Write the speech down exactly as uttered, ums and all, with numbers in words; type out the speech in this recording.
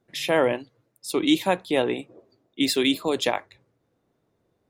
Sharon, su hija Kelly y su hijo Jack.